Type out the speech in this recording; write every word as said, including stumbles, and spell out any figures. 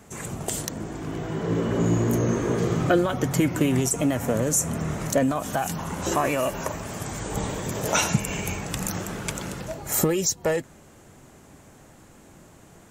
Unlike the two previous N F Os, they're not that high up. Three spoke